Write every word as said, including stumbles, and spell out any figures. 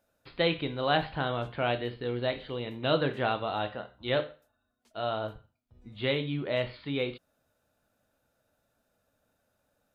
mistaken, the last time I've tried this, there was actually another Java icon. Yep. Uh, J U S C H.